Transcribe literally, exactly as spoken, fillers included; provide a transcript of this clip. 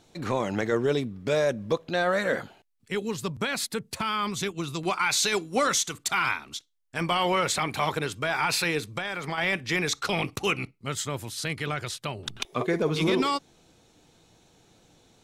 Bighorn make a really bad book narrator? It was the best of times. It was the, I say, worst of times. And by worst, I'm talking as bad, I say as bad as my Aunt Jenny's corn pudding. That stuff will sink you like a stone. Okay, that was you a little...